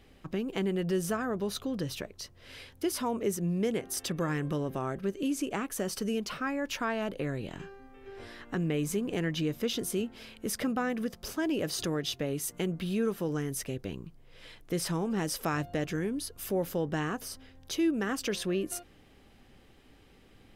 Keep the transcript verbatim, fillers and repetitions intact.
and in a desirable school district. This home is minutes to Bryan Boulevard with easy access to the entire Triad area. Amazing energy efficiency is combined with plenty of storage space and beautiful landscaping. This home has five bedrooms, four full baths, two master suites,